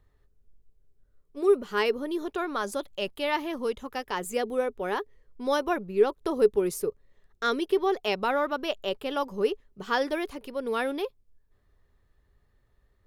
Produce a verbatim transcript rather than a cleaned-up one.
মোৰ ভাই ভনীহঁতৰ মাজত একেৰাহে হৈ থকা কাজিয়াবোৰৰ পৰা মই বৰ বিৰক্ত হৈ পৰিছোঁ। আমি কেৱল এবাৰৰ বাবে একেলগ হৈ ভালদৰে থাকিব নোৱাৰোঁনে?